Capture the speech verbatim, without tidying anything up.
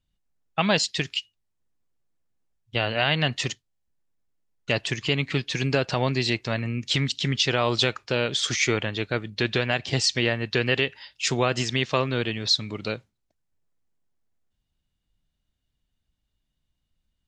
Ama es- Türk yani aynen Türk ya Türkiye'nin kültüründe tam onu diyecektim. Hani kim kimi çırağı olacak da sushi öğrenecek abi. Dö- döner kesme yani döneri çubuğa dizmeyi falan öğreniyorsun burada.